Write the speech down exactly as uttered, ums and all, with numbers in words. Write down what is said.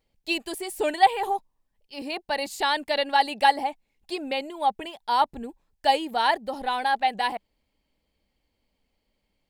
ਕੀ ਤੁਸੀਂ ਸੁਣ ਰਹੇ ਹੋ? ਇਹ ਪਰੇਸ਼ਾਨ ਕਰਨ ਵਾਲੀ ਗੱਲ ਹੈ ਕੀ ਮੈਨੂੰ ਆਪਣੇ ਆਪ ਨੂੰ ਕਈ ਵਾਰ ਦੁਹਰਾਉਣਾ ਪੈਂਦਾ ਹੈ।